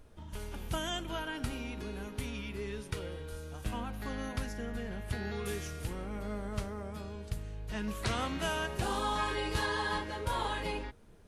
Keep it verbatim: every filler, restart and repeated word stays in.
I find what I need when I read His word, a heart full of wisdom in a foolish world. And from the dawning of the morning